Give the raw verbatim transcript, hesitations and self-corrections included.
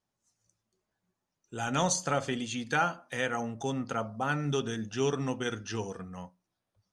La nostra felicità era un contrabbando del giorno per giorno.